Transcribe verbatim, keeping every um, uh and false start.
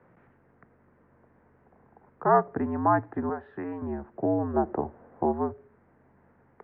как принимать приглашение в комнату в